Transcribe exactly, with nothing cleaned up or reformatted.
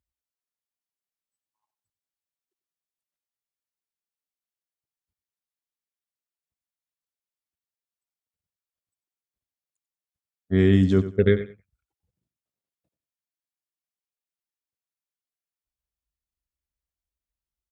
Y yo creo,